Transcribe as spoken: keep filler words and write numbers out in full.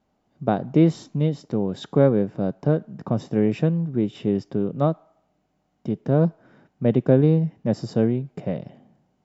but this needs to square with a third consideration which is to not deter medically necessary care